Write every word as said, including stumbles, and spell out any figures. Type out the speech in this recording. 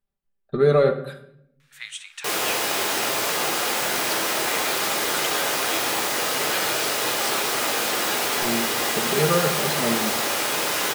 طب ايه رأيك؟ مم. طب ايه رأيك اصلا